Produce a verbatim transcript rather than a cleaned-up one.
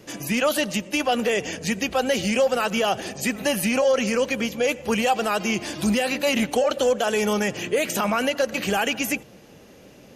Zero से जिद्दी बन गए, जिद्दीपन ने हीरो बना दिया, जिद ने जीरो और हीरो के बीच में एक पुलिया बना दी। दुनिया के कई रिकॉर्ड तोड़ डाले इन्होंने। एक सामान्य कद के खिलाड़ी किसी